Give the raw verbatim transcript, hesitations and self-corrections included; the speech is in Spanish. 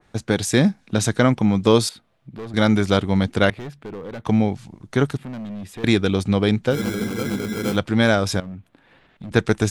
Pues per se, la sacaron como dos, dos grandes largometrajes, pero era como, creo que fue una miniserie de los noventa. La primera, o sea, interpretación